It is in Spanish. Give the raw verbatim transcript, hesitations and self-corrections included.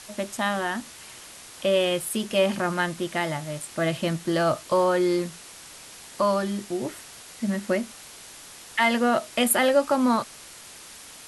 fechada eh, sí que es romántica a la vez. Por ejemplo, All, All, uff, se me fue. Algo, es algo como